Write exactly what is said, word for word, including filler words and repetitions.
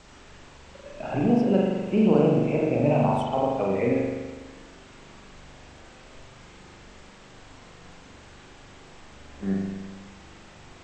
خليني اسالك، في هوايات بتحب تعملها مع صحابك او العيله؟ مم.